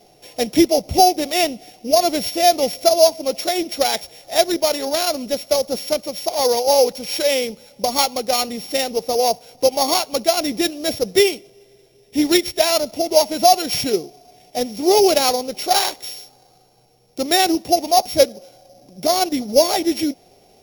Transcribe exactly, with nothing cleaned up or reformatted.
And people pulled him in. One of his sandals fell off on the train tracks. Everybody around him just felt a sense of sorrow. Oh, it's a shame Mahatma Gandhi's sandal fell off. But Mahatma Gandhi didn't miss a beat. He reached down and pulled off his other shoe and threw it out on the tracks. The man who pulled him up said, Gandhi, why did you